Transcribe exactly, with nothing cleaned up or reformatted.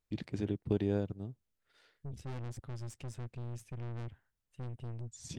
y el que se le podría dar, ¿no? O sea, las cosas que saque de este lugar. Sí, entiendo. Sí,